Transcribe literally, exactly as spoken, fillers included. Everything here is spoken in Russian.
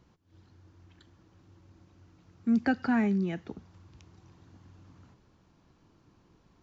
Никакая нету.